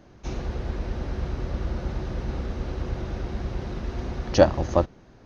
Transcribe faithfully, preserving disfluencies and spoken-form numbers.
Cioè, ho fatto